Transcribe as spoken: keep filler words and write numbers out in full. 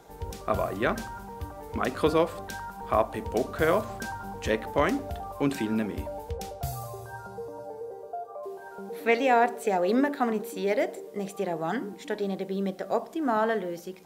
Avaya, Microsoft, H P ProCurve, Checkpoint und vielen mehr. Auf welche Art Sie auch immer kommunizieren, NextiraOne steht Ihnen dabei mit der optimalen Lösung